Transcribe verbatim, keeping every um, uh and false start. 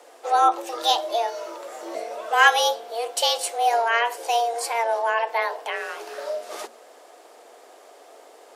Won't forget you. Mommy, you teach me a lot of things and a lot about God.